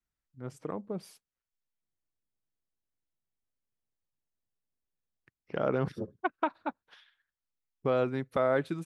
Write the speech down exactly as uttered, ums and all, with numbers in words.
Das trompas? Caramba, fazem parte do